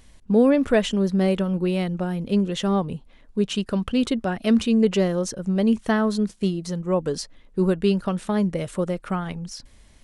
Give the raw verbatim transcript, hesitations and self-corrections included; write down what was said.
More impression was made on Guyenne by an English army, which he completed by emptying the jails of many thousand thieves and robbers who had been confined there for their crimes.